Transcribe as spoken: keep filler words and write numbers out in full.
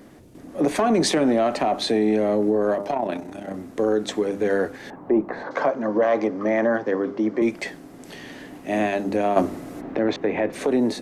The findings during the autopsy uh, were appalling. Uh, birds with their beaks cut in a ragged manner. They were debeaked. And uh, there was, they had foot, in,